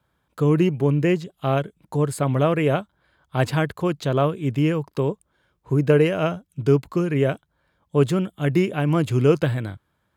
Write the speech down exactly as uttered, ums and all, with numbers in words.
ᱠᱟᱹᱣᱰᱤ ᱵᱚᱱᱫᱮᱡ ᱟᱨ ᱠᱚᱨ ᱥᱟᱢᱲᱟᱣ ᱨᱮᱭᱟᱜ ᱟᱡᱷᱟᱴ ᱠᱚ ᱪᱟᱞᱟᱣ ᱤᱫᱤᱭ ᱚᱠᱛᱚ ᱦᱩᱭ ᱫᱟᱲᱮᱭᱟᱜᱼᱟ ᱫᱟᱹᱵᱽᱠᱚ ᱨᱮᱭᱟᱜ ᱳᱡᱚᱱ ᱟᱹᱰᱤ ᱟᱭᱢᱟ ᱡᱷᱩᱞᱟᱹᱣ ᱛᱟᱦᱮᱱᱟ ᱾